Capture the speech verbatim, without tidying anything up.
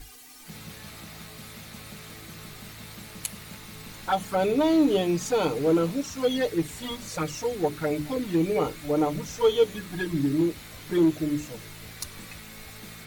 Afanan yensa wana huso ye efi saso wakankom yenu a wana huso ye bibre mienu penkum so